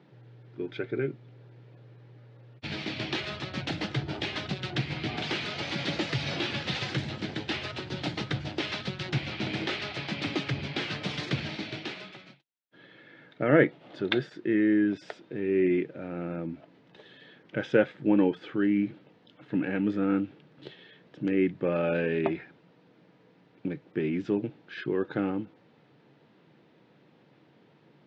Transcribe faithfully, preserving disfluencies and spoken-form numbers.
Go check it out. Alright, so this is a um, S F one oh three from Amazon. It's made by McBazel Surecom.